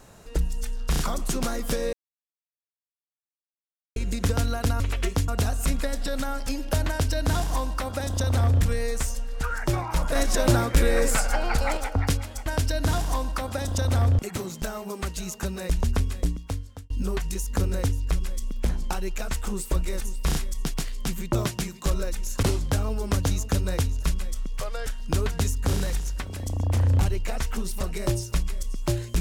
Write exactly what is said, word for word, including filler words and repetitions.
Come to my face. The dollar now, that's intentional, international, unconventional grace. Conventional grace. National, unconventional. It goes down when my G's connect. No disconnect. I the cat cruise forget. If you talk, you collect. Goes down when my G's connect. No disconnect. I the cat cruise forget.